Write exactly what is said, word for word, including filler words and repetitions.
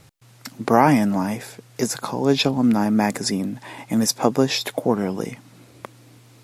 "Bryan Life" is a college alumni magazine and is published quarterly.